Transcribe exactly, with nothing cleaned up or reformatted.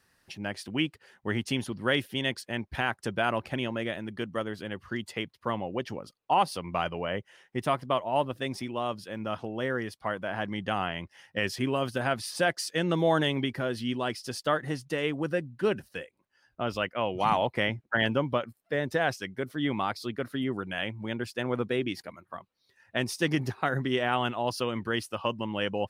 next week, where he teams with Ray Phoenix and Pac to battle Kenny Omega and the Good Brothers in a pre-taped promo, which was awesome, by the way. He talked about all the things he loves, and the hilarious part that had me dying is he loves to have sex in the morning because he likes to start his day with a good thing. I was like, oh, wow, okay, random, but fantastic. Good for you, Moxley. Good for you, Renee. We understand where the baby's coming from. And Stig and Darby Allin also embraced the Hoodlum label